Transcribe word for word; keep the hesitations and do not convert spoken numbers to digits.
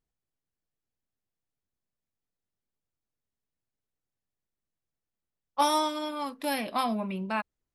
哦，对，哦，我明白。